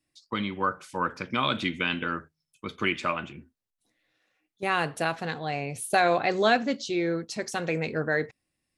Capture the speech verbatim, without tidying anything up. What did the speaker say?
when you worked for a technology vendor was pretty challenging. Yeah, definitely. So I love that you took something that you're very